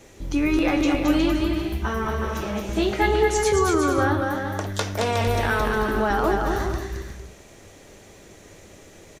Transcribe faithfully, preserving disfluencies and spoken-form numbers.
Deary, I do believe, um, and I think her name's Tualula, and, um, well,